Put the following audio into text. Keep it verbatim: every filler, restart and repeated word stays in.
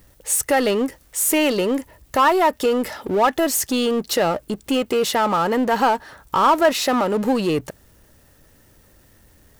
Sculling, selling, kayaking, water स्कीइङ्ग् च इत्येतेषाम् आनन्दः आवर्षम् अनुभूयेत्।